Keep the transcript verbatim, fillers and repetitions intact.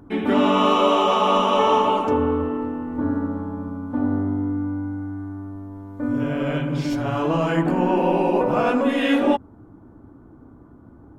Then shall I go and behold